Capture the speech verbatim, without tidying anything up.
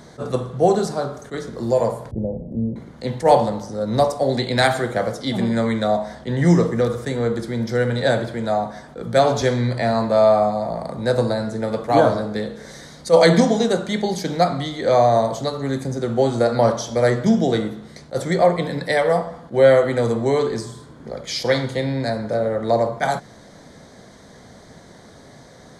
The borders have created a lot of, you know, in problems, uh, not only in Africa, but even, you know, in uh, in Europe. You know, the thing between Germany, uh, between uh, Belgium and uh, Netherlands. You know, the problems yeah. in there. So I do believe that people should not be, uh, should not really consider borders that much. But I do believe that we are in an era where, you know, the world is like shrinking and there are a lot of bad.